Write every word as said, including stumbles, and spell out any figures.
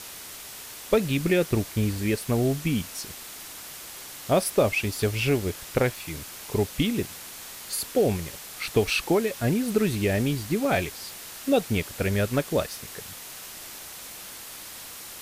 погибли от рук неизвестного убийцы. Оставшийся в живых Трофим Крупилин вспомнил, что в школе они с друзьями издевались над некоторыми одноклассниками.